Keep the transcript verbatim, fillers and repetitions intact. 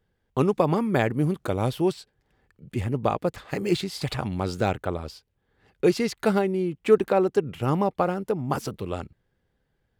انوپما میڈمہِ ہُند کلاس اوس بیہنہٕ باپت ہمیشہٕ سیٹھاہ مزٕدار کلاس۔ أسۍ ٲسۍ کہانی، چُٹکلہٕ تہٕ ڈرامہ پران تہٕ مزٕ تُلان۔